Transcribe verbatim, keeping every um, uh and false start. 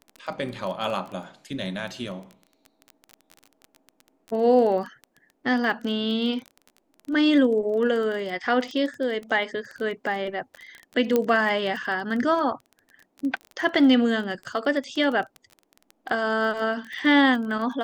ถ้าเป็นแถวอาหรับล่ะที่ไหนน่าเที่ยวโอ้อาหรับนี้ไม่รู้เลยอ่ะเท่าที่เคยไปคือเคยไปแบบไปดูไบอะค่ะมันก็ถ้าเป็นในเมืองอะเขาก็จะเที่ยวแบบเอ่อห้างเนาะ